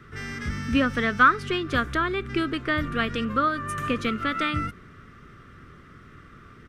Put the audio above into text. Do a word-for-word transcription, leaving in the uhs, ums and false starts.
We offer a vast range of toilet, cubicle, writing boards, kitchen fittings,